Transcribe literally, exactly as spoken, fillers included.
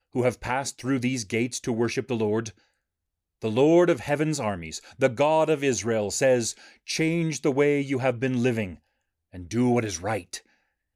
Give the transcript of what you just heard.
who have passed through these gates to worship the Lord. The Lord of heaven's armies, the God of Israel, says, change the way you have been living, and do what is right.